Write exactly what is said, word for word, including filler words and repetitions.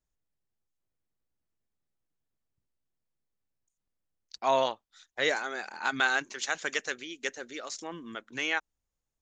اه. هي اما أما انت مش عارفه، جاتا في جاتا في اصلا مبنيه